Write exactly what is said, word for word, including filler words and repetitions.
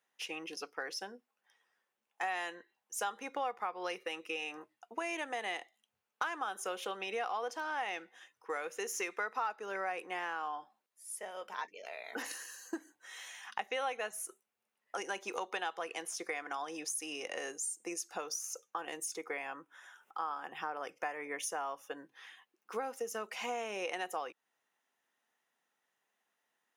change as a person. And some people are probably thinking, wait a minute, I'm on social media all the time. Growth is super popular right now. So popular. I feel like that's like you open up like Instagram and all you see is these posts on Instagram on how to like better yourself and growth is okay. And that's all.